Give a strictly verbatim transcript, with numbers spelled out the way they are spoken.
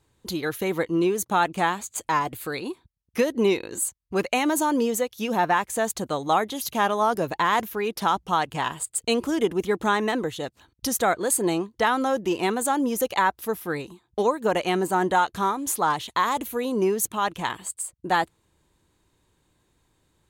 to your favorite news podcasts ad-free? Good news. With Amazon Music, you have access to the largest catalog of ad-free top podcasts included with your Prime membership. To start listening, download the Amazon Music app for free or go to amazon.com slash ad-free news podcasts. That's